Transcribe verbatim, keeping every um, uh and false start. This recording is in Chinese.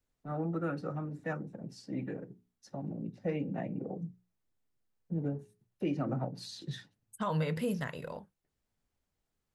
然后温布顿的时候，他们非常喜欢吃一个草莓配奶油，那个非常的好吃。草莓配奶油，